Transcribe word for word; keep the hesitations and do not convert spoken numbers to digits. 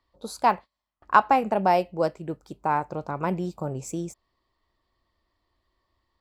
memutuskan apa yang terbaik buat hidup kita, terutama di kondisi